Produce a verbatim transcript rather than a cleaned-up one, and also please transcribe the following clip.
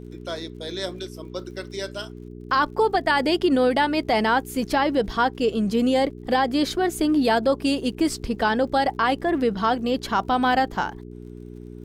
पिता, ये पहले हमने संबद्ध कर दिया था। आपको बता दें कि नोएडा में तैनात सिंचाई विभाग के इंजीनियर राजेश्वर सिंह यादव के इक्कीस ठिकानों पर आयकर विभाग ने छापा मारा था।